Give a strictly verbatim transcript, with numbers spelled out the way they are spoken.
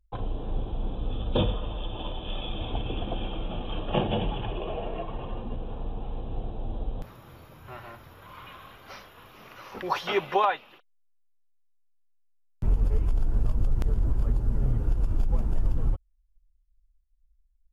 Ух, ебать!